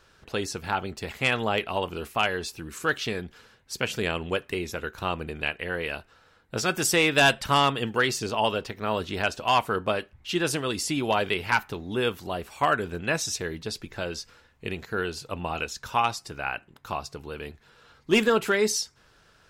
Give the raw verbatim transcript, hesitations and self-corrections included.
place of having to hand light all of their fires through friction, especially on wet days that are common in that area. That's not to say that Tom embraces all that technology has to offer, but she doesn't really see why they have to live life harder than necessary just because it incurs a modest cost to that cost of living. Leave no trace.